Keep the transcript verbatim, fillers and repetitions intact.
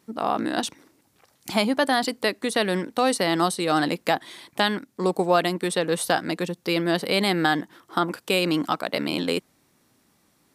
myös. Hei, hypätään sitten kyselyn toiseen osioon, eli tämän lukuvuoden kyselyssä me kysyttiin myös enemmän H A M K Gaming Academyin liittyen